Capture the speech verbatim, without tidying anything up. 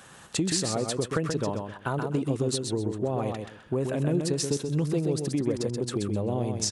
Two sides were printed on, and the others rolled wide, with a notice that nothing was to be written between the lines.